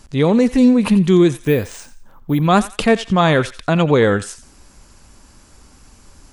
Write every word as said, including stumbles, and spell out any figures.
The only thing we can do is this. We must catch Myers unawares.